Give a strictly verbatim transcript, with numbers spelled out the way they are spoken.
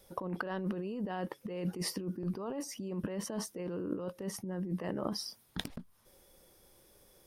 con gran variedad de distribuidores y empresas de lotes navideños.